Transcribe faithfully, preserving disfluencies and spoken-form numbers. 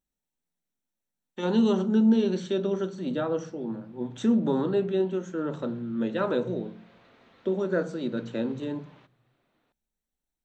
对啊，那个那那些都是自己家的树嘛。我其实我们那边就是很每家每户都会在自己的田间